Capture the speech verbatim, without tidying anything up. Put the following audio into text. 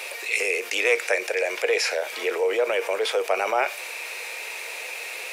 eh, directa entre la empresa y el gobierno y el Congreso de Panamá